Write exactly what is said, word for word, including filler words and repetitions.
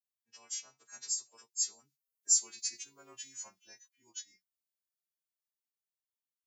In Deutschland bekannteste Produktion ist wohl die Titelmelodie von Black Beauty.